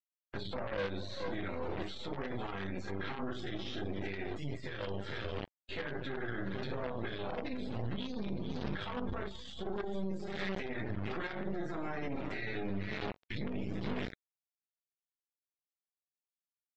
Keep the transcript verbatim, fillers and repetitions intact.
as far as, you know, storylines and conversation and detail, character development, all these really, really complex stories and graphic design and beauty.